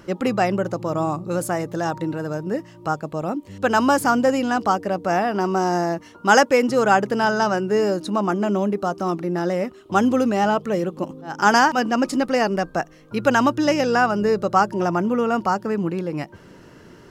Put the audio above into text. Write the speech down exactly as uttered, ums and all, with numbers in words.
எப்படி பயன்படுத்த போகிறோம் விவசாயத்தில் அப்படின்றத வந்து பார்க்க போகிறோம். இப்போ நம்ம சந்ததியெலாம் பார்க்குறப்ப நம்ம மழை பெஞ்சு ஒரு அடுத்த நாள்லாம் வந்து சும்மா மண்ணை நோண்டி பார்த்தோம் அப்படின்னாலே மண்புழு மேலாப்பில் இருக்கும். ஆனால் நம்ம சின்ன பிள்ளையா இருந்தப்ப இப்போ நம்ம பிள்ளைகள்லாம் வந்து இப்போ பார்க்குங்களா மண்புழுவெல்லாம் பார்க்கவே முடியலைங்க.